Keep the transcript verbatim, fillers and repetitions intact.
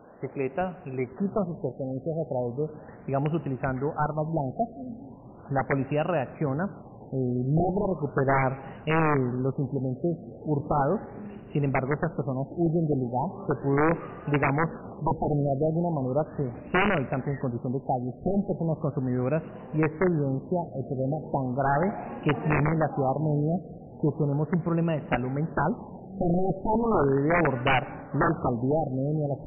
bicicleta le quitan sus pertenencias a través de, digamos, utilizando armas blancas. La policía reacciona, eh, logra recuperar eh, los implementos hurtados. Sin embargo, estas personas huyen del lugar. Se pudo, digamos, determinar de alguna manera que son habitantes en condición de calle, son personas consumidoras, y esto evidencia el problema tan grave que tiene la ciudad de Armenia, que tenemos un problema de salud mental, pero no solo lo debe abordar la alcaldía de Armenia, la